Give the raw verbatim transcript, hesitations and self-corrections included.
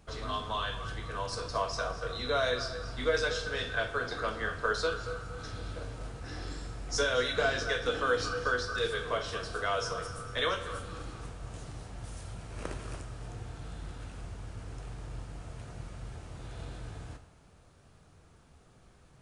Online, which we can also toss out. But you guys, you guys actually made an effort to come here in person. So you guys get the first first dib at questions for Gosling. Anyone?